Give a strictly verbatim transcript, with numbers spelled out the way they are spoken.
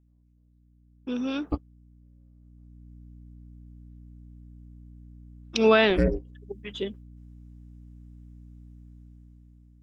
Mmh. Ouais, gros budget.